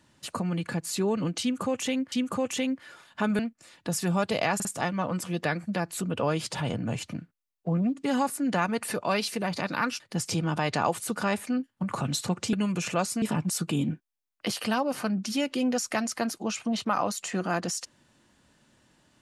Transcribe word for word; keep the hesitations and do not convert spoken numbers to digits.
Kommunikation und Teamcoaching, Teamcoaching haben wir, dass wir heute erst einmal unsere Gedanken dazu mit euch teilen möchten. Und wir hoffen, damit für euch vielleicht einen Anstoß, das Thema weiter aufzugreifen und konstruktiv nun beschlossen, ranzugehen. Ich glaube, von dir ging das ganz, ganz ursprünglich mal aus, Thyra, das